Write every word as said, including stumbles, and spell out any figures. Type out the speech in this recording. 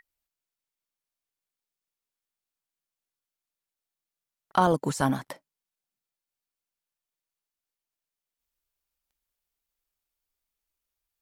Alkusanat.